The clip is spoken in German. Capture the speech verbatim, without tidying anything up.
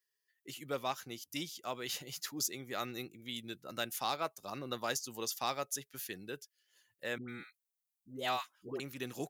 ich überwache nicht dich, aber ich, ich tue es irgendwie an, irgendwie ne, an dein Fahrrad dran und dann weißt du, wo das Fahrrad sich befindet. Ähm, ja, oder irgendwie den Rucksack